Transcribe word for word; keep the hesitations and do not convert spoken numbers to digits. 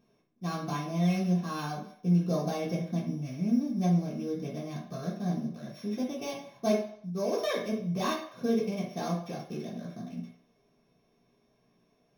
non-binary, you have, and you go by a different name than what you were given at birth on your birth certificate, like, those are, that could in itself just be gender affirming.